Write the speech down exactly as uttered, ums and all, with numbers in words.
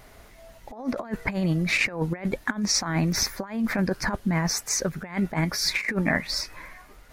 Old oil paintings show red ensigns flying from the topmasts of Grand Bank's schooners.